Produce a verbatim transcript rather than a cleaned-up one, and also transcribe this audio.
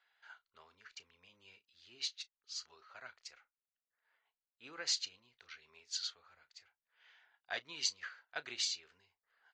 но у них, тем не менее, есть свой характер. И у растений тоже имеется свой характер. Одни из них агрессивны,